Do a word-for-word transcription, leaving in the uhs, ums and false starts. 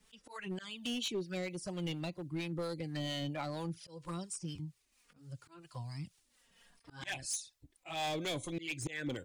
eighty-four to ninety, she was married to someone named Michael Greenberg, and then our own Phil Bronstein from the Chronicle, right? Uh, yes. Uh, no, from the Examiner.